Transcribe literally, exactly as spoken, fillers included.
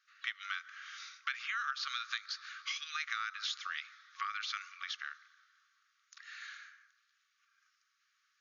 people met. But here are some of the things. Holy God is three. Father, Son, Holy Spirit.